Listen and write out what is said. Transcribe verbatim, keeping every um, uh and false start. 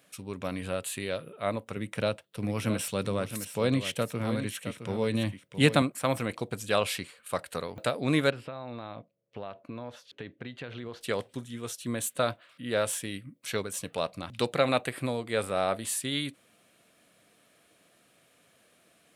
suburbanizácii. A áno, prvýkrát to môžeme sledovať v Spojených štátoch amerických po vojne. Je tam samozrejme kopec ďalších faktorov. Tá univerzálna platnosť tej príťažlivosti a odpudivosti mesta je asi všeobecne platná. Dopravná technológia závisí